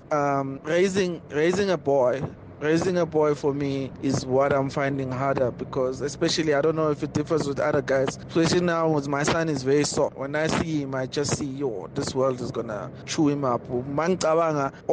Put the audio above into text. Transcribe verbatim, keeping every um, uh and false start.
um, raising raising a boy, raising a boy for me is what I'm finding harder, because especially, I don't know if it differs with other guys, especially now with my son is very soft. When I see him, I just see, yo, this world is gonna chew him up.